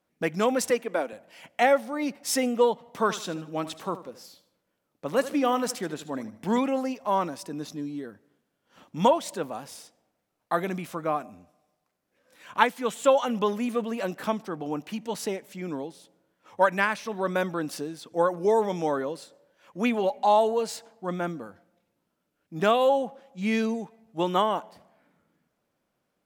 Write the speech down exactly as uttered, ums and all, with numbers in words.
Make no mistake about it. Every single person wants purpose. But let's be honest here this morning, brutally honest in this new year. Most of us are going to be forgotten. I feel so unbelievably uncomfortable when people say at funerals or at national remembrances or at war memorials, we will always remember. No, you will not.